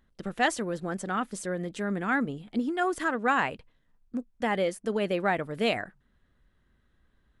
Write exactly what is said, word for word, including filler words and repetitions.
The professor was once an officer in the German army, and he knows how to ride. That is, the way they ride over there.